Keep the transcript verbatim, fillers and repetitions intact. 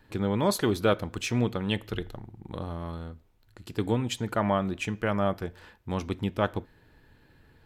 Киновыносливость, да, там почему там некоторые там э, какие-то гоночные команды, чемпионаты, может быть, не так